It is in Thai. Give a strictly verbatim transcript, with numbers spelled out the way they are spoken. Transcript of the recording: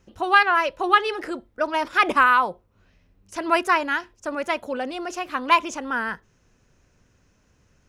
เพราะว่าอะไรเพราะว่านี่มันคือโรงแรมห้าดาวฉันไว้ใจนะฉันไว้ใจคุณแล้วนี่ไม่ใช่ครั้งแรกที่ฉันมา